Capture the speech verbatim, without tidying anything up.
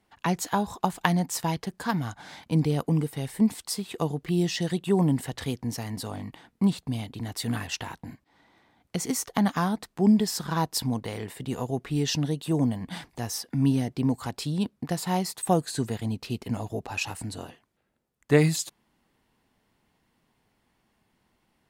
als auch auf eine zweite Kammer, in der ungefähr fünfzig europäische Regionen vertreten sein sollen, nicht mehr die Nationalstaaten. Es ist eine Art Bundesratsmodell für die europäischen Regionen, das mehr Demokratie, das heißt Volkssouveränität in Europa schaffen soll. Der Hist-